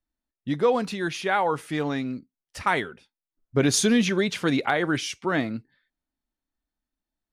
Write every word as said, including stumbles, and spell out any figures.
You go into your shower feeling tired, but as soon as you reach for the Irish Spring,